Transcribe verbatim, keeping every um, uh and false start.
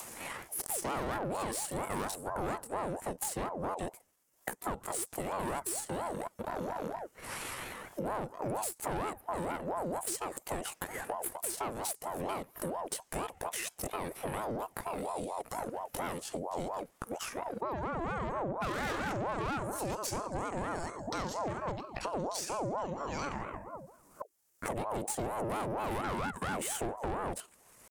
Если разброд, кто-то стреляется. Не стоит во всех точках. Все выставляют. Теперь под штрих. Дальше денег пришел. Прикатила. Дальше